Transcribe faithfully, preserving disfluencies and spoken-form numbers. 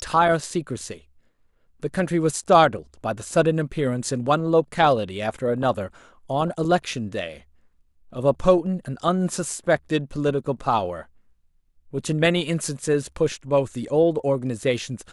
entire secrecy. The country was startled by the sudden appearance in one locality after another, on election day, of a potent and unsuspected political power, which in many instances pushed both the old organizations